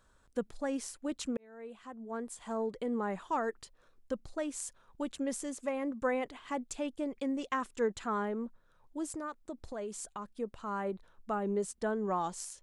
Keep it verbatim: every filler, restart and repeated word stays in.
the place which Mary had once held in my heart, the place which Missus Van Brandt had taken in the aftertime, was not the place occupied by Miss Dunross.